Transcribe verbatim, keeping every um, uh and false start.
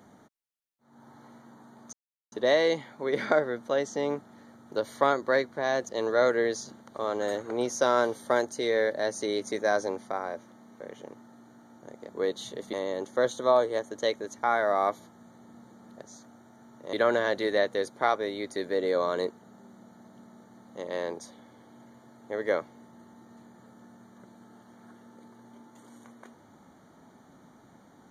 Today we are replacing the front brake pads and rotors on a Nissan Frontier S E two thousand five version. Okay. Which, if you, and first of all, you have to take the tire off. Yes. And if you don't know how to do that, there's probably a YouTube video on it. And here we go.